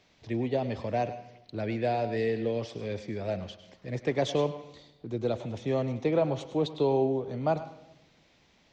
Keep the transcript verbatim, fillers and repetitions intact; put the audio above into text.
contribuya a mejorar la vida de los eh, ciudadanos. En este caso, desde la Fundación Integra hemos puesto en marcha